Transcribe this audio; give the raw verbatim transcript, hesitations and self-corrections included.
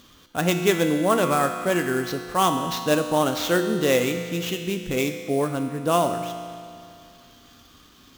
I had given one of our creditors a promise that upon a certain day he should be paid four hundred dollars.